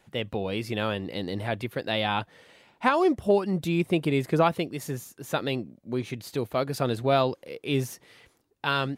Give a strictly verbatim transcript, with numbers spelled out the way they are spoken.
their boys, you know, and, and, and how different they are. How important do you think it is, because I think this is something we should still focus on as well, is um,